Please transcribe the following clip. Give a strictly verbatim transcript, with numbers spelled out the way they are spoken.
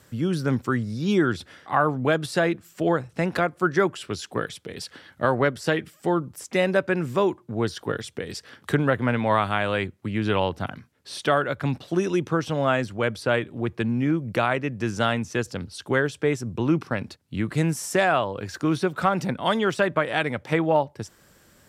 Used them for years. Our website for Thank God for Jokes was Squarespace. Our website for Stand Up and Vote was Squarespace. Couldn't recommend it more highly. We use it all the time. Start a completely personalized website with the new guided design system, Squarespace Blueprint. You can sell exclusive content on your site by adding a paywall to